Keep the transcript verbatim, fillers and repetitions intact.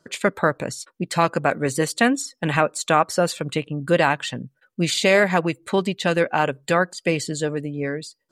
for purpose. We talk about resistance and how it stops us from taking good action. We share how we've pulled each other out of dark spaces over the years,